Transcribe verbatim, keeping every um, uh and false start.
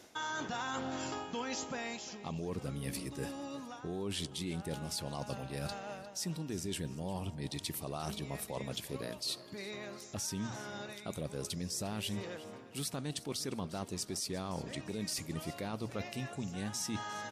Amor da minha vida, hoje, Dia Internacional da Mulher, sinto um desejo enorme de te falar de uma forma diferente. Assim, através de mensagem, justamente por ser uma data especial de grande significado para quem conhece